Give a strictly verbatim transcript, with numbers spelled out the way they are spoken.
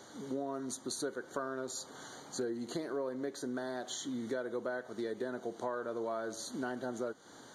one specific furnace, so you can't really mix and match. You got to go back with the identical part, otherwise nine times out of